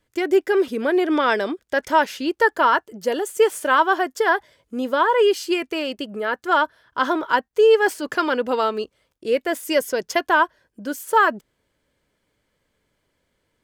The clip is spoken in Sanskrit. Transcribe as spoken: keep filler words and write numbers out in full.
अत्यधिकं हिमनिर्माणं तथा शीतकात् जलस्य स्रावः च निवारयिष्येते इति ज्ञात्वा अहम् अतीव सुखम् अनुभवामि। एतस्य स्वच्छता दुस्साध्या।